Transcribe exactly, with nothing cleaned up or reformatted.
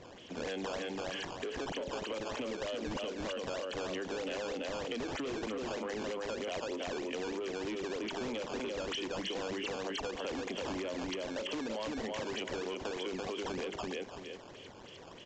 And, uh, and uh, if this talks about the regional part, then you're doing L and L, and it's really been recovering with the calculus, and we're really releasing at least bringing up the actually regional and regional reports that we can see um, some of the monitoring coverage of the local and post in the